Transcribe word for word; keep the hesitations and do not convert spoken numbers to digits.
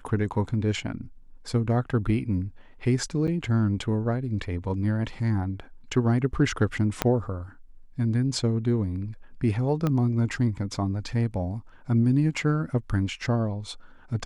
critical condition, so Doctor Beaton hastily turned to a writing table near at hand to write a prescription for her, and in so doing beheld among the trinkets on the table a miniature of Prince Charles,